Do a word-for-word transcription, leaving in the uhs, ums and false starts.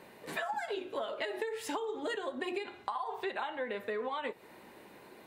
fill any float, and they're so little they can all fit under it if they wanted.